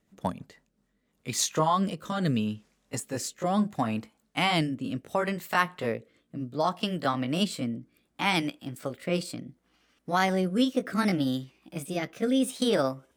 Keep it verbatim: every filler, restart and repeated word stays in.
point. A strong economy is the strong point and the important factor in blocking domination and infiltration, while a weak economy is the Achilles heel